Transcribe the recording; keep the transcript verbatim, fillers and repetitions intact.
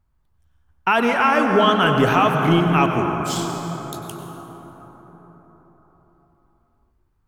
I dey eye one and dey have green apples.